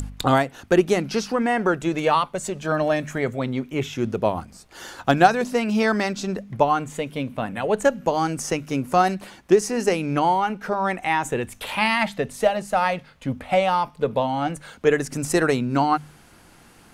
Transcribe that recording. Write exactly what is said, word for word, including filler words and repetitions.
All right, but again, just remember, do the opposite journal entry of when you issued the bonds. Another thing here mentioned, bond sinking fund. Now, what's a bond sinking fund? This is a non-current asset. It's cash that's set aside to pay off the bonds, but it is considered a non